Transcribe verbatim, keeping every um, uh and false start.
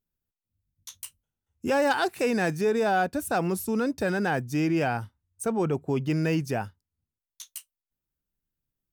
Yaya aka yi Najeriya ta samu sunanta na Najeriya saboda kogin Niger?